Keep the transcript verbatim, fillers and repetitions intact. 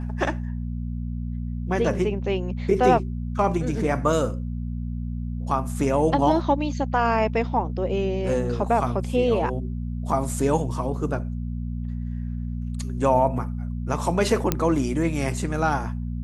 ไม่แต่ที่จริงจริงที่จริงชอบจริงๆคือแอมเบอร์ความเฟี้ยวแอมเบอร์เขามีสไตล์เป็นของตัวเองเขาแบบเขาเท่อะความเฟี้ยวของเขาคือแบบยอมอ่ะแล้วเขาไม่ใช่คนเกาหลีด้วยไงใช่ไหมล่ะ